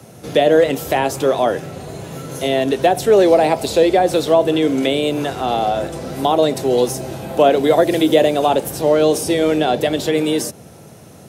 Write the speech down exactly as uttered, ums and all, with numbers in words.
better and faster art. And that's really what I have to show you guys. Those are all the new main uh, modeling tools, but we are going to be getting a lot of tutorials soon uh, demonstrating these.